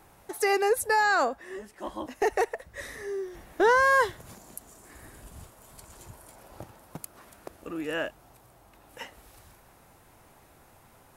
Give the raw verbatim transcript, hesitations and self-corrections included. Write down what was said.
Stay in the snow. It's cold. Ah. What do we at?